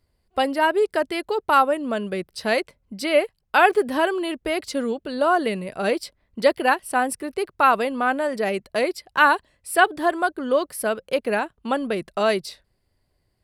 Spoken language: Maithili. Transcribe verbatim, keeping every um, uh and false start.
पंजाबी कतेको पावनि मनबैत छथि जे अर्ध धर्मनिरपेक्ष रूप लऽ लेने अछि जकरा सांस्कृतिक पावनि मानल जाइत अछि आ सब धर्मक लोकसब एकरा मनबैत अछि।